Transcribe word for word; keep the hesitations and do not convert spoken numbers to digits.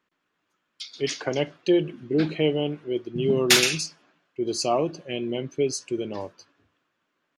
It connected Brookhaven with New Orleans to the south and Memphis to the north.